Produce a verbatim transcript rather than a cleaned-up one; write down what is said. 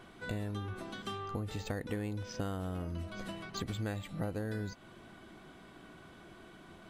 am going to start doing some Super Smash Brothers